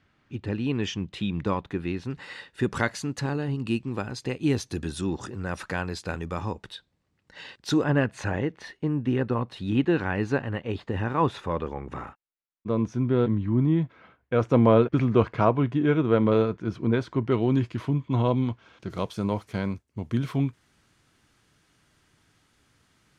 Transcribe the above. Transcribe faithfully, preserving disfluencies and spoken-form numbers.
italienischen Team dort gewesen, für Praxenthaler hingegen war es der erste Besuch in Afghanistan überhaupt. Zu einer Zeit, in der dort jede Reise eine echte Herausforderung war. Dann sind wir im Juni erst einmal ein bisschen durch Kabul geirrt, weil wir das UNESCO-Büro nicht gefunden haben. Da gab es ja noch keinen Mobilfunk.